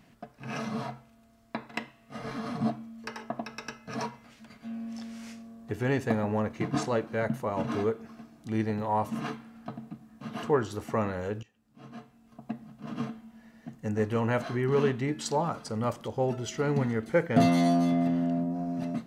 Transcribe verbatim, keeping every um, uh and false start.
If anything, I want to keep a slight back file to it, leading off towards the front edge. And they don't have to be really deep slots, enough to hold the string when you're picking.